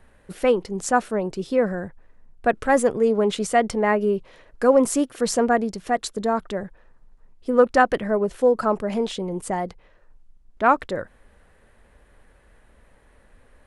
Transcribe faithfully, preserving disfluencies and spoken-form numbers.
faint and suffering to hear her, but presently when she said to Maggie, "Go and seek for somebody to fetch the doctor," he looked up at her with full comprehension and said, "Doctor."